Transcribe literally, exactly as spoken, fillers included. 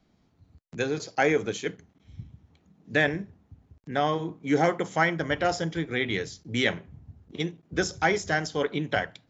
This is I of the ship. Then now you have to find the metacentric radius B M. In this I stands for intact.